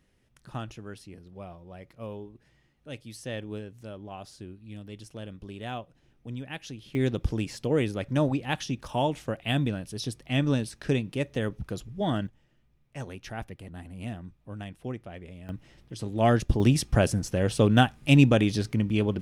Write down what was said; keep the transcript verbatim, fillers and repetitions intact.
controversy as well. Like, oh, like you said with the lawsuit, you know, they just let him bleed out. When you actually hear the police stories, like, no, we actually called for ambulance. It's just the ambulance couldn't get there because, one, L A traffic at nine a.m. or nine forty-five a.m. There's a large police presence there, so not anybody's just going to be able to